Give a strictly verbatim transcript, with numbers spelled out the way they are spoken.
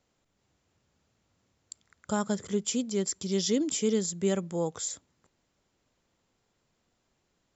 как отключить детский режим через sberbox